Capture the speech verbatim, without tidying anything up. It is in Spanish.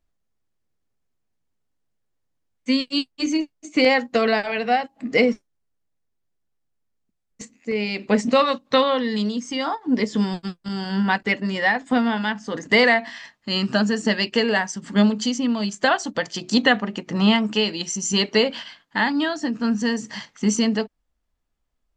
Sí, sí, es cierto, la verdad, este, pues todo, todo el inicio de su maternidad fue mamá soltera, entonces se ve que la sufrió muchísimo y estaba súper chiquita porque tenían que diecisiete años, entonces sí siento